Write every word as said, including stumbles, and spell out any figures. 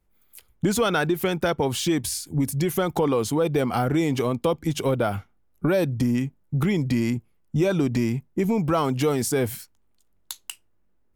This one na different type of shapes with different colors wey dem arrange on top each other. Red dey, green dey, yellow dey, even brown join sef.